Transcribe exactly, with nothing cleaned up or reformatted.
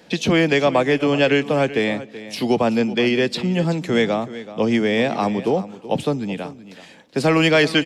시초에 내가 마게도냐를 떠날 때에 주고받는 내 일에 참여한 교회가 너희 외에 아무도 없었느니라. 데살로니가에 있을